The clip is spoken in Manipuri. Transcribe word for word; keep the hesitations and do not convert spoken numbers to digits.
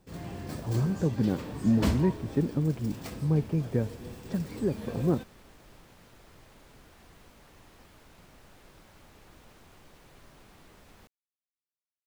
ꯊꯧꯔꯥꯡ ꯇꯧꯗꯨꯅ ꯃꯣꯗꯨꯂꯔ ꯀꯤꯆꯟ ꯑꯃꯒꯤ ꯃꯥꯏꯀꯩꯗ ꯆꯪꯁꯤꯜꯂꯛꯄ ꯑꯃ